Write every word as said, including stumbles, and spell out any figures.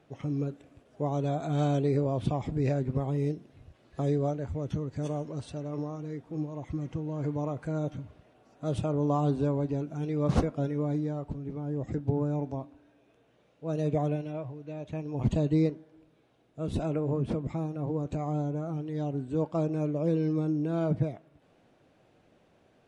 محمد وعلى آله وصحبه أجمعين. أيها الإخوة الكرام، السلام عليكم ورحمة الله وبركاته. أسأل الله عز وجل أن يوفقني وإياكم لما يحب ويرضى، وأن يجعلنا هداة مهتدين. أسأله سبحانه وتعالى أن يرزقنا العلم النافع